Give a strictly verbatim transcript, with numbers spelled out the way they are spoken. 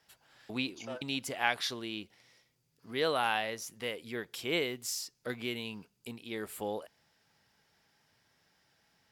We, sure. we need to actually realize that your kids are getting an earful.